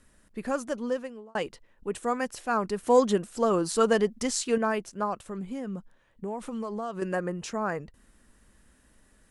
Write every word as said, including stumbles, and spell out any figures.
Because that living light, which from its fount effulgent flows, so that it disunites not from him, nor from the love in them enshrined,